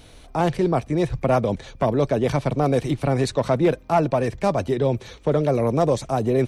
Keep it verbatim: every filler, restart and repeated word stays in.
Ángel Martínez Prado, Pablo Calleja Fernández y Francisco Javier Álvarez Caballero fueron galardonados ayer en